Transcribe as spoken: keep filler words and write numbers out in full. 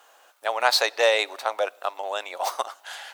Now, when I say day, we're talking about a millennial.